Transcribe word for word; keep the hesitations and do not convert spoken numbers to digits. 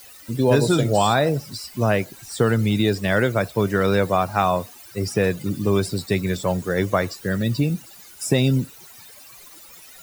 do all this those is things. Why, like, certain media's narrative, I told you earlier about how they said Lewis was digging his own grave by experimenting. Same